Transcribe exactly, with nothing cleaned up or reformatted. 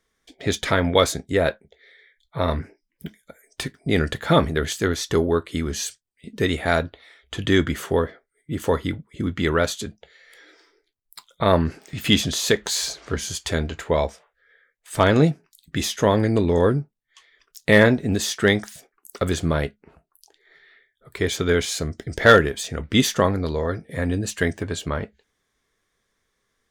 his time wasn't yet um, to you know to come. There was there was still work he was that he had to do before before he, he would be arrested. Um, Ephesians six verses ten to twelve. Finally, be strong in the Lord and in the strength of his might. Okay, so there's some imperatives. You know, be strong in the Lord and in the strength of his might.